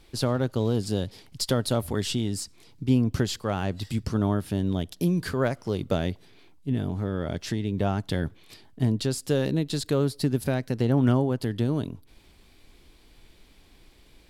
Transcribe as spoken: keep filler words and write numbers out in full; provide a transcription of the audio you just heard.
This article is uh, it starts off where she is being prescribed buprenorphine like incorrectly by, you know, her uh, treating doctor, and just uh, and it just goes to the fact that they don't know what they're doing.